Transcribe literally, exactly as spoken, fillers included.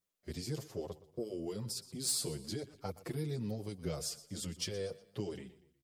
Резерфорд, Оуэнс и Содди открыли новый газ, изучая торий.